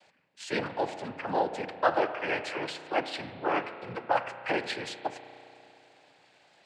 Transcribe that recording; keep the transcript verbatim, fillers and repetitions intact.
Sin often promoted other creators, like some work in the back pages of